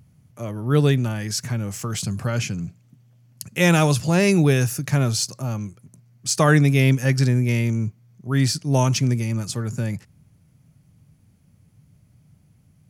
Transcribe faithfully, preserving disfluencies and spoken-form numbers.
a really nice kind of first impression. And I was playing with kind of um, starting the game, exiting the game, relaunching the game, that sort of thing.